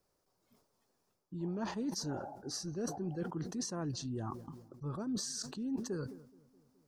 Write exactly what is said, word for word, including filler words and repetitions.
Yemmaḥ-itt sdat tmeddakelt-is Ɛelǧiya, dɣa meskint